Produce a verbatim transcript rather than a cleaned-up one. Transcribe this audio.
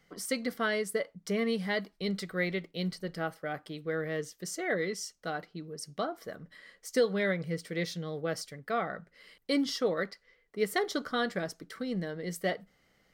signifies that Dany had integrated into the Dothraki, whereas Viserys thought he was above them, still wearing his traditional Western garb. In short, the essential contrast between them is that